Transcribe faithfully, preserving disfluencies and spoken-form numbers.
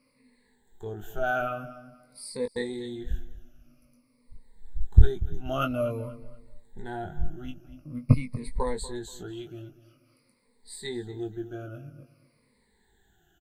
Go to file, save, click mono. Now re repeat this process so you can see it a little bit better.